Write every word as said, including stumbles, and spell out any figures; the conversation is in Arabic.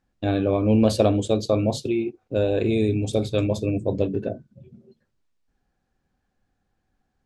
يعني لو هنقول مثلا مسلسل مصري، آه، ايه المسلسل المصري المفضل بتاعك؟